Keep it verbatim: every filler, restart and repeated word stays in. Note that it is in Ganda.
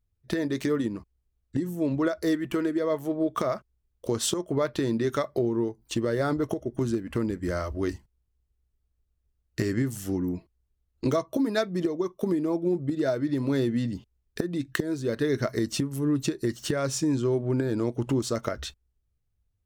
Ettendekero lino livumbula ebitone by'abavubuka kw'ossa okubatendeka olwo kibayambeko okukuza ebitone byabwe. Ebivvulu. Nga kkumi na bbiri ogw'ekkumi n'ogumu bbiri abiri mu ebiri, Eddy Kenzo yategeka ekivvulu kye ekikyasinze obunene n'okutuusa kati